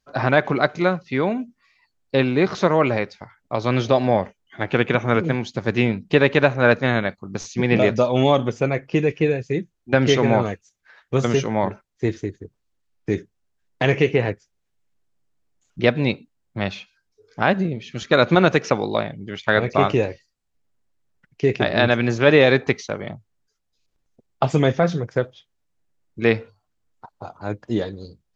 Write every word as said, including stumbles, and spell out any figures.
هناكل اكله في يوم، اللي يخسر هو اللي هيدفع. اظنش ده قمار، احنا كده كده احنا الاثنين مستفيدين، كده كده احنا الاثنين هناكل، بس مين اللي لا ده يدفع؟ قمار، بس انا كده كده سيف. ده كده مش كده انا قمار. هكسب. بص ده مش سيف، لا قمار. سيف سيف سيف سيف. انا كده كده هكسب. يا ابني ماشي، عادي مش مشكله، اتمنى تكسب والله، يعني دي مش حاجه انا كده تزعل. كده هكسب. كده كده انا ايزي. بالنسبه لي يا ريت تكسب يعني. اصلا ما ينفعش ما اكسبش. ليه؟ هت- يعني